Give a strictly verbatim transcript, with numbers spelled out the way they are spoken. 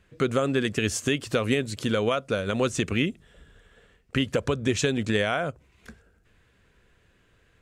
Tu peux te vendre de l'électricité qui te revient du kilowatt la, la moitié prix, puis que t'as pas de déchets nucléaires.